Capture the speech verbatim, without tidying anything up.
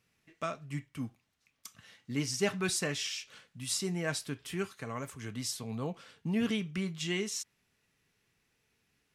Pas du tout. Les herbes sèches du cinéaste turc, alors là il faut que je dise son nom, Nuri Bilge